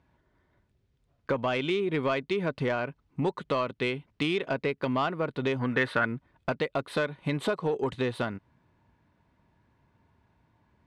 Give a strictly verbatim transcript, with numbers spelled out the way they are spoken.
ਕਬਾਇਲੀ ਰਵਾਇਤੀ ਹਥਿਆਰ ਮੁੱਖ ਤੌਰ 'ਤੇ ਤੀਰ ਅਤੇ ਕਮਾਨ ਵਰਤਦੇ ਹੁੰਦੇ ਸਨ ਅਤੇ ਅਕਸਰ ਹਿੰਸਕ ਹੋ ਉੱਠਦੇ ਸਨ।